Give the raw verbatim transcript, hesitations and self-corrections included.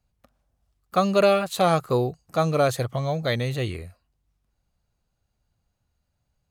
कांगड़ा साहाखौ कांगड़ा सेरफाङाव गायनाय जायो।